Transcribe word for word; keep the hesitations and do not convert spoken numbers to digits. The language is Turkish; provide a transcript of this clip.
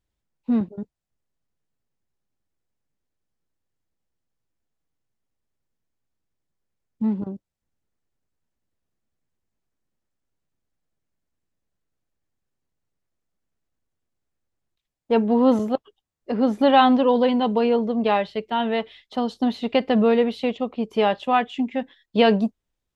Hı hı. Hı hı. Ya bu hızlı hızlı render olayına bayıldım gerçekten ve çalıştığım şirkette böyle bir şeye çok ihtiyaç var. Çünkü ya